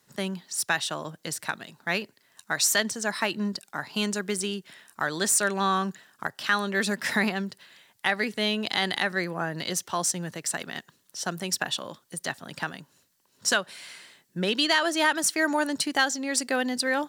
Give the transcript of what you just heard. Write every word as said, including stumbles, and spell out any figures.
something special is coming, right? Our senses are heightened, our hands are busy, our lists are long, our calendars are crammed. Everything and everyone is pulsing with excitement. Something special is definitely coming. So maybe that was the atmosphere more than two thousand years ago in Israel.